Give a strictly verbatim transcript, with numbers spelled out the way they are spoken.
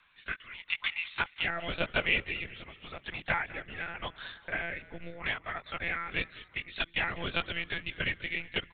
Stati Uniti, quindi sappiamo esattamente, io mi sono sposato in Italia, a Milano, eh, in comune, a Palazzo Reale, quindi sappiamo esattamente le differenze che intercorrono